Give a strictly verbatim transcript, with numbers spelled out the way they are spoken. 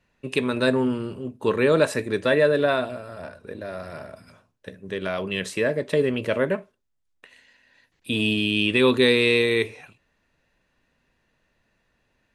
Tienen que mandar un, un correo a la secretaria de la, de la, de, de la universidad, ¿cachai? De mi carrera. Y tengo que